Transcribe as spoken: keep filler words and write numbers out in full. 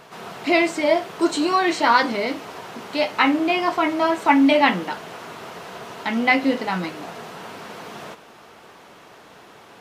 फिर से कुछ यूँ इरशाद है कि अंडे का फंडा और फंडे का अंडा, अंडा क्यों इतना महंगा।